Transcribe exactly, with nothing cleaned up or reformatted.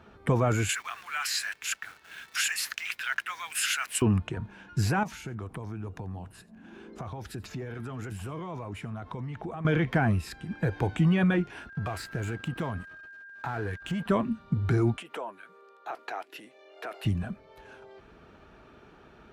Towarzyszyła mu laseczka. Wszystkich traktował z szacunkiem, zawsze gotowy do pomocy. Fachowcy twierdzą, że wzorował się na komiku amerykańskim epoki niemej Busterze Keatonie. Ale Keaton był Keatonem, a Tati Tatinem.